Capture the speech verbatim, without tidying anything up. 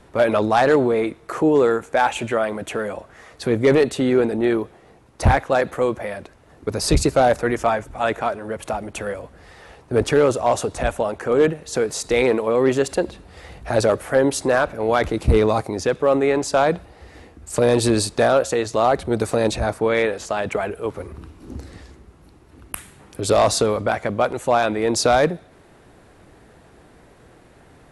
but in a lighter weight, cooler, faster drying material. So we've given it to you in the new TacLite Pro Pant with a sixty-five thirty-five polycotton and ripstop material. The material is also Teflon coated, so it's stain and oil resistant. Has our Prim Snap and Y K K locking zipper on the inside. Flanges down, it stays locked. Move the flange halfway and it slides right open. There's also a backup button fly on the inside.